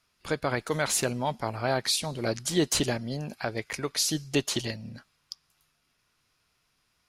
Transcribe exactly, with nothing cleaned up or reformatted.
Préparé commercialement par la réaction de la diéthylamine avec l'oxyde d'éthylène.